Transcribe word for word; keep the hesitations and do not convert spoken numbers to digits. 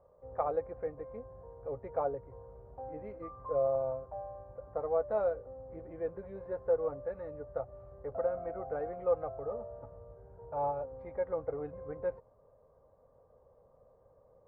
కాళ్ళకి ఫ్రంట్కి ఒకటి కాళ్ళకి. ఇది తర్వాత ఇవి ఇవి ఎందుకు యూజ్ చేస్తారు అంటే నేను చెప్తా. ఎప్పుడైనా మీరు డ్రైవింగ్లో ఉన్నప్పుడు చీకట్లో ఉంటారు, వింటర్